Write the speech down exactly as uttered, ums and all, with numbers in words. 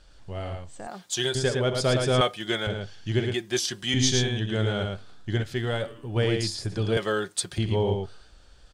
Wow. So, so you're gonna set websites up. You're gonna you're gonna get distribution. You're gonna you're gonna figure out ways to deliver to people.